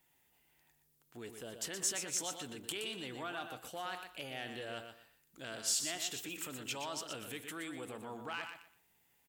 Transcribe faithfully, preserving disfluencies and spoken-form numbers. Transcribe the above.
With uh, ten seconds left in the game, they run out the clock and uh, uh, snatch defeat from the jaws of victory with a miraculous